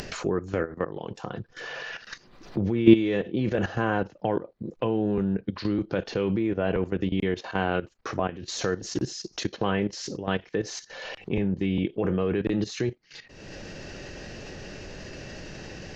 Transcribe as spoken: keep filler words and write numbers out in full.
for a very, very long time. We even have our own group at Tobii that over the years have provided services to clients like this in the automotive industry.